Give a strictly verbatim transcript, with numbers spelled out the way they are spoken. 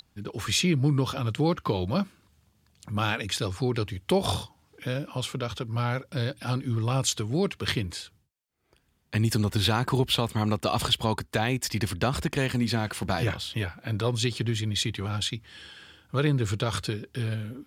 De officier moet nog aan het woord komen. Maar ik stel voor dat u toch eh, als verdachte maar eh, aan uw laatste woord begint. En niet omdat de zaak erop zat, maar omdat de afgesproken tijd die de verdachte kreeg in die zaak voorbij ja, was. Ja, en dan zit je dus in een situatie waarin de verdachte uh,